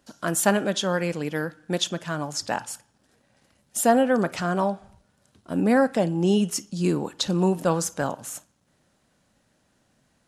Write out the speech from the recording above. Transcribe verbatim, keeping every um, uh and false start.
on Senate Majority Leader Mitch McConnell's desk. Senator McConnell, America needs you to move those bills.